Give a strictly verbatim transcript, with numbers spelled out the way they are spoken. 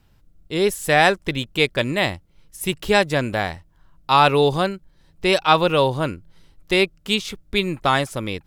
एह् सैह्‌ल तरीके कन्नै सिक्खेआ जंदा ऐ, आरोहण ते अवरोहण ते किश भिन्नताएं समेत।